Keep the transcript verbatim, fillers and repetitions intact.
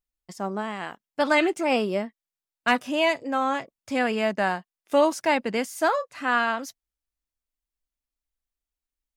It's on that. But let me tell you, I can't not tell you the full scope of this. Sometimes